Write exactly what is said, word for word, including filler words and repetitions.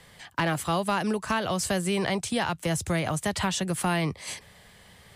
Einer Frau war im Lokal aus Versehen ein Tierabwehrspray aus der Tasche gefallen.